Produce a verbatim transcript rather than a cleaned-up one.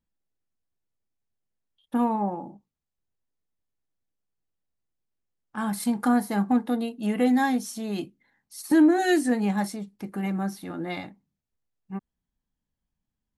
そう。あ、新幹線本当に揺れないし、スムーズに走ってくれますよね。